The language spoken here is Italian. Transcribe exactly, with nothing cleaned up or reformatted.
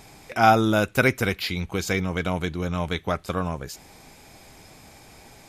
al tre tre cinque sei nove nove due nove quattro nove.